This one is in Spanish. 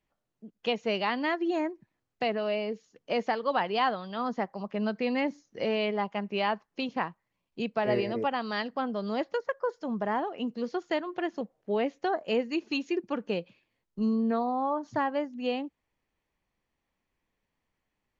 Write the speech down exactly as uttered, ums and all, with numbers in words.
que se gana bien, pero es, es algo variado, ¿no? O sea, como que no tienes eh, la cantidad fija. Y para bien o Eh, para mal, cuando no estás acostumbrado, incluso hacer un presupuesto es difícil porque no sabes bien